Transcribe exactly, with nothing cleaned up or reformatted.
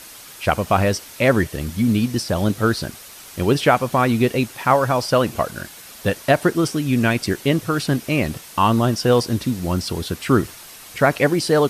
Shopify has everything you need to sell in person. And with Shopify, you get a powerhouse selling partner that effortlessly unites your in-person and online sales into one source of truth. Track every sale